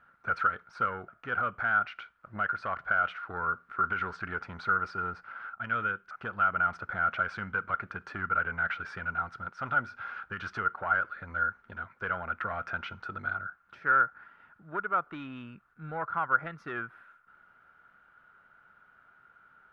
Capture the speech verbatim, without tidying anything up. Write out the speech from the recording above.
That's right. So GitHub patched, Microsoft patched for, for Visual Studio Team Services. I know that GitLab announced a patch. I assume Bitbucket did too, but I didn't actually see an announcement. Sometimes they just do it quietly and they're, you know, they don't want to draw attention to the matter. Sure. What about the more comprehensive